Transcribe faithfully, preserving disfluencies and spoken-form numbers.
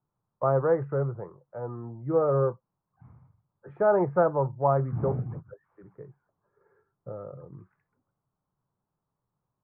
by register everything, and you are a shining example of why we don't think that should be the case. Um,